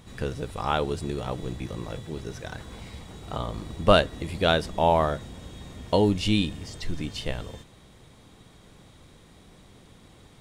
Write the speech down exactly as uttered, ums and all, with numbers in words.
because if I was new, I wouldn't be like, who is this guy? Um, but if you guys are O Gs to the channel,